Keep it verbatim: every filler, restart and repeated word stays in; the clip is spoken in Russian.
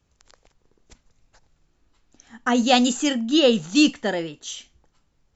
а я не сергей викторович